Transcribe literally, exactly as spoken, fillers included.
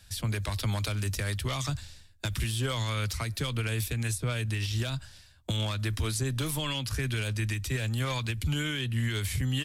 départementale des territoires. Plusieurs tracteurs de la F N S E A et des J A ont déposé devant l'entrée de la D D T à Niort des pneus et du fumier.